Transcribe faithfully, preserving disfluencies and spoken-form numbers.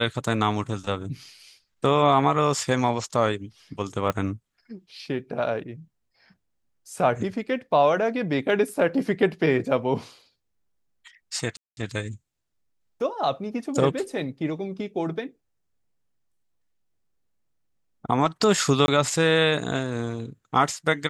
এর খাতায় নাম উঠে যাবে। তো আমারও সেম অবস্থা হয় বলতে পারেন। সেটাই, সার্টিফিকেট পাওয়ার আগে বেকারের সার্টিফিকেট পেয়ে যাব। সেট- সেটাই। তো আপনি কিছু তো ভেবেছেন কিরকম কি করবেন? আমার তো সুযোগ আছে, আর্টস